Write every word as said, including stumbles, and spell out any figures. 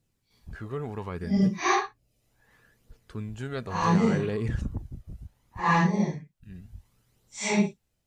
그걸 물어봐야 되는데. 돈 주면 언제 나갈래? 이런. 아는 음. 색